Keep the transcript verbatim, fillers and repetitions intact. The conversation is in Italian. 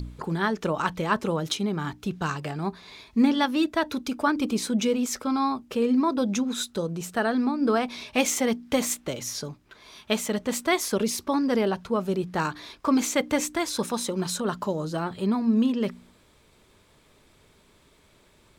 qualcun altro a teatro o al cinema ti pagano, nella vita tutti quanti ti suggeriscono che il modo giusto di stare al mondo è essere te stesso. Essere te stesso, rispondere alla tua verità, come se te stesso fosse una sola cosa e non mille